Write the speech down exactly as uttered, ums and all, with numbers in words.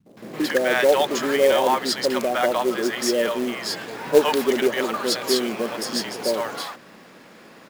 Too bad. Dalton Trevino obviously is coming back off his A C L. He's hopefully going to be one hundred percent soon once the season starts.